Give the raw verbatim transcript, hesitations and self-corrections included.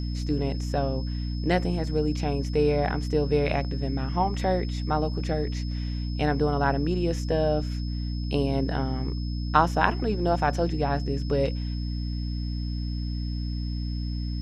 students. So nothing has really changed there. I'm still very active in my home church, my local church, and I'm doing a lot of media stuff. And um, also, I don't even know if I told you guys this, but